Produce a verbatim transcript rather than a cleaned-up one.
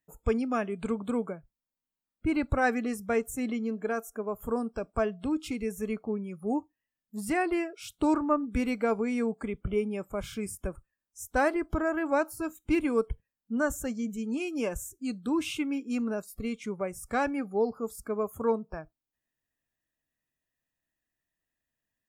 понимали друг друга. Переправились бойцы Ленинградского фронта по льду через реку Неву, взяли штурмом береговые укрепления фашистов, стали прорываться вперед на соединение с идущими им навстречу войсками Волховского фронта.